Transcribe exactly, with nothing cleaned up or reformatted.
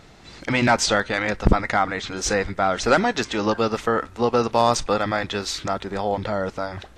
I mean, not Star Camp. You have to find the combination of the save and Bowser. So I might just do a little bit of the fir- a little bit of the boss, but I might just not do the whole entire thing.